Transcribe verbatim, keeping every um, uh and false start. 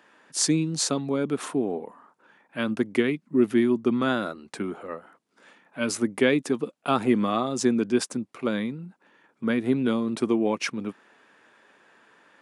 seen somewhere before, and the gate revealed the man to her, as the gate of Ahimaaz in the distant plain made him known to the watchman of